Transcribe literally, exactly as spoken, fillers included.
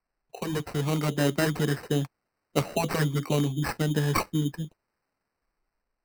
کل کیهان را در بر گرفته و خود را یگانه هوشمند هستی می‌دانیم.